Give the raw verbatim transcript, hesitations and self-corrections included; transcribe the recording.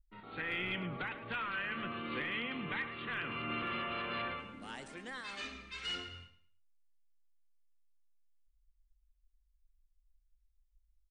Same bat time, same bat channel. Bye for now.